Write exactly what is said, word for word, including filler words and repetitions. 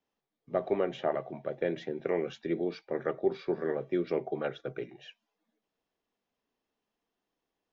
Va començar la competència entre les tribus pels recursos relatius al comerç de pells.